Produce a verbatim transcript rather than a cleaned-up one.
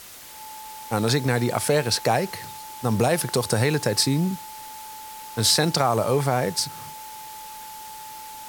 Nou, en als ik naar die affaires kijk, dan blijf ik toch de hele tijd zien... een centrale overheid